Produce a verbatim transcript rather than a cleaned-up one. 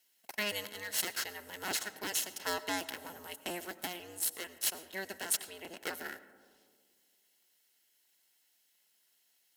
create an intersection of my most requested topic and one of my favorite things, and so you're the best community ever.